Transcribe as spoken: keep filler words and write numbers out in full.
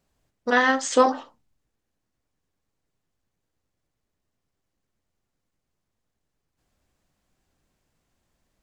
Ah, só.